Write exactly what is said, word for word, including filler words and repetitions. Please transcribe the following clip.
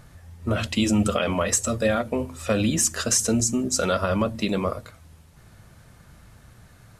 Nach diesen drei Meisterwerken verließ Christensen seine Heimat Dänemark.